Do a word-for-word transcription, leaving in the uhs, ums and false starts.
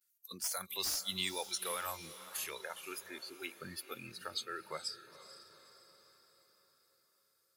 understand. Plus, you knew what was going on shortly afterwards because it was a week when he was putting his transfer request.